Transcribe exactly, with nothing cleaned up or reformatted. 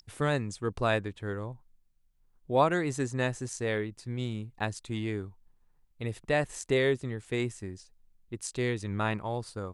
"Friends," replied the turtle, "water is as necessary to me as to you, and if death stares in your faces, it stares in mine also."